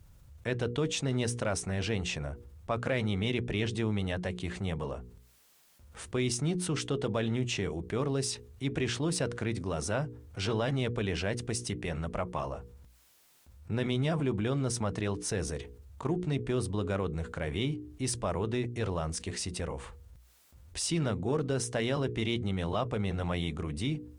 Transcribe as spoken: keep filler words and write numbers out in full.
Это точно не страстная женщина, по крайней мере, прежде у меня таких не было. В поясницу что-то больнючее уперлось, и пришлось открыть глаза, желание полежать постепенно пропало. На меня влюбленно смотрел Цезарь, крупный пес благородных кровей из породы ирландских сеттеров. Псина гордо стояла передними лапами на моей груди,